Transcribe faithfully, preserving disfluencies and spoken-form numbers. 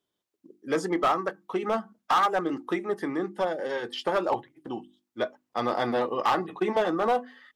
لازم يبقى عندك قيمه اعلى من قيمه ان انت تشتغل او تجيب فلوس. لا، انا انا عندي قيمه ان انا